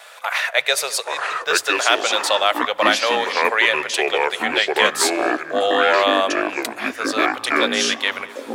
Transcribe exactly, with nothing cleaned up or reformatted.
I guess it's, it, this didn't happen in South Africa, but I know in Korea in particular with the Hyundai Getz, or um, there's a particular name they gave it.